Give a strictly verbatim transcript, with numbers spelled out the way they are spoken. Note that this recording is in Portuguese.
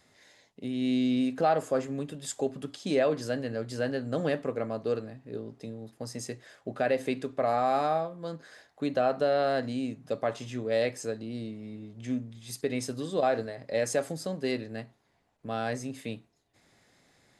E, claro, foge muito do escopo do que é o designer, né? O designer não é programador, né? Eu tenho consciência. O cara é feito pra, mano, cuidar da, ali, da parte de U X ali, de, de experiência do usuário, né? Essa é a função dele, né? Mas, enfim.